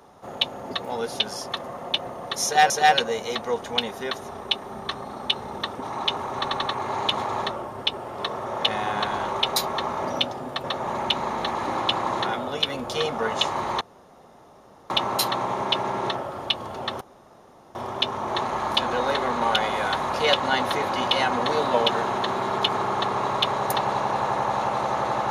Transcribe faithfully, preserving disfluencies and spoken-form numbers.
Well, this is Saturday, April twenty-fifth. And I'm leaving Cambridge. To deliver my uh, Cat nine fifty M wheel loader.